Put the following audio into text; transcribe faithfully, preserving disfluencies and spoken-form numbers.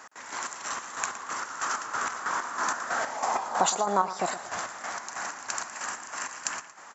Пошла нахер.